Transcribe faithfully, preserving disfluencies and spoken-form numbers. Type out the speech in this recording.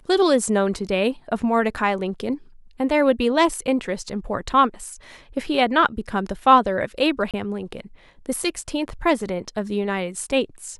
Little is known today of Mordecai Lincoln, and there would be less interest in poor Thomas if he had not become the father of Abraham Lincoln, the sixteenth President of the United States.